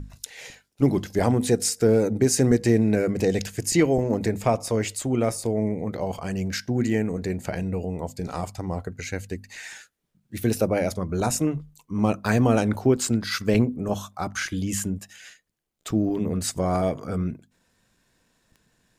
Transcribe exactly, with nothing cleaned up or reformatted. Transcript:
Nun gut, wir haben uns jetzt äh, ein bisschen mit den, äh, mit der Elektrifizierung und den Fahrzeugzulassungen und auch einigen Studien und den Veränderungen auf den Aftermarket beschäftigt. Ich will es dabei erstmal belassen. Mal einmal einen kurzen Schwenk noch abschließend tun, und zwar ähm,